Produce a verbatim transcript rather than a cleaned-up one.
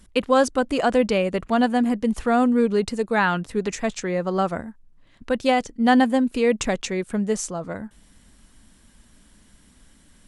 It was but the other day that one of them had been thrown rudely to the ground through the treachery of a lover, but yet none of them feared treachery from this lover.